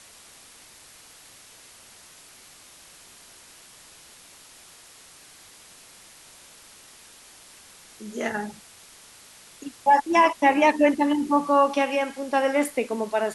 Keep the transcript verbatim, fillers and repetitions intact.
Ya. ¿Y qué había, qué había? Cuéntame un poco qué había en Punta del Este, como para